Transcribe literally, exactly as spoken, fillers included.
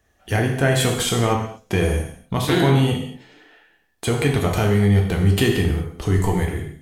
やりたい職種があって、まあ、そこに条件とかタイミングによっては未経験でも飛び込める